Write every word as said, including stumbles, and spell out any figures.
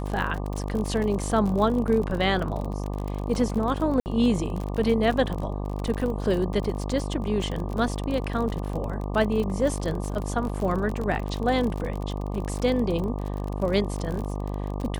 facts concerning some one group of animals, it is not only easy, but inevitable, to conclude that its distribution must be accounted for by the existence of some former direct land bridge, extending, for instance, between